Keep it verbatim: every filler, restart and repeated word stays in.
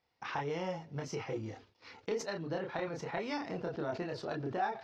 حياه مسيحيه. اسال مدرب حياه مسيحيه، انت بتبعت لنا السؤال بتاعك